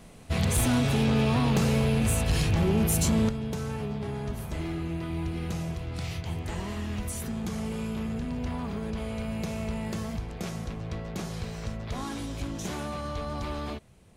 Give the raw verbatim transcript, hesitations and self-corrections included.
Something always leads to my nothing, and that's the way you want it. Wanting control.